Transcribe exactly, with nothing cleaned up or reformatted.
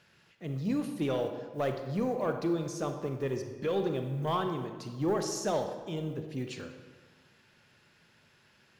and you feel like you are doing something that is building a monument to yourself in the future.